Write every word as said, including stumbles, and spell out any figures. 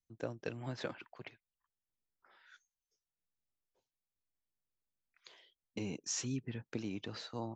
un termómetro de mercurio. Eh, sí, pero es peligroso